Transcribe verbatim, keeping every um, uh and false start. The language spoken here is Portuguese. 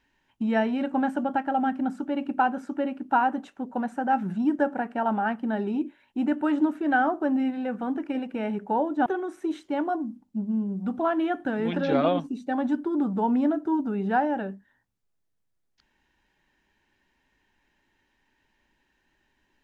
E aí ele começa a botar aquela máquina super equipada, super equipada, tipo, começa a dar vida para aquela máquina ali. E depois, no final, quando ele levanta aquele Q R Code, entra no sistema do planeta, entra Mundial. no sistema de tudo, domina tudo, e já era.